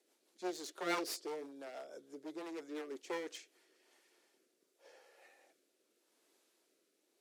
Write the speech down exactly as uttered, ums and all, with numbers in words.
Jesus Christ in uh, the beginning of the early church